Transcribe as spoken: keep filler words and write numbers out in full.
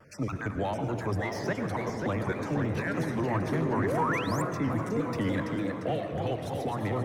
While which was the same type of plane that Tony Jannus flew on January first, nineteen fourteen, all bulbs flying in